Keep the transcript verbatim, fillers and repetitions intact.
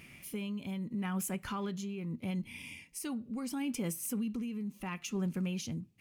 thing, and now psychology. And, and so we're scientists, so we believe in factual information.